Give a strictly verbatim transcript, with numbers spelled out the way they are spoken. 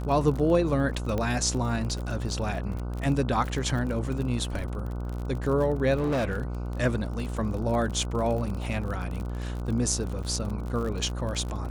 While the boy learnt the last lines of his Latin, and the doctor turned over the newspaper, the girl read a letter, evidently from the large, sprawling handwriting, the missive of some girlish correspondent.